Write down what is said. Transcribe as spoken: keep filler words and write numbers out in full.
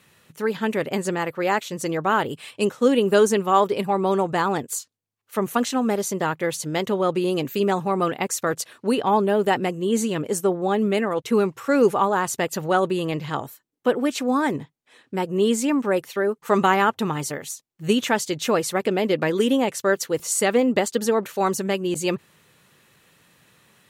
three hundred enzymatic reactions in your body, including those involved in hormonal balance. From functional medicine doctors to mental well-being and female hormone experts, we all know that magnesium is the one mineral to improve all aspects of well-being and health. But which one? Magnesium Breakthrough from Bioptimizers, the trusted choice recommended by leading experts with seven best-absorbed forms of magnesium